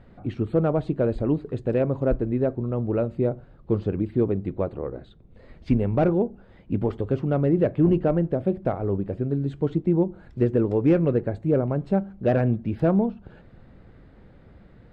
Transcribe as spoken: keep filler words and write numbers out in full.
y su zona básica de salud estaría mejor atendida con una ambulancia con servicio veinticuatro horas. Sin embargo, y puesto que es una medida que únicamente afecta a la ubicación del dispositivo, desde el Gobierno de Castilla-La Mancha garantizamos